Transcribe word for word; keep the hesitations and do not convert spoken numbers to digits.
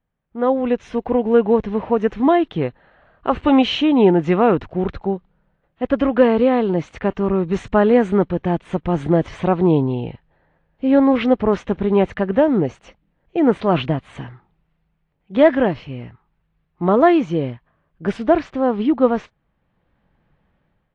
На улицу круглый год выходят в майке, а в помещении надевают куртку. Это другая реальность, которую бесполезно пытаться познать в сравнении. Ее нужно просто принять как данность и наслаждаться. География. Малайзия – государство в юго-востоке.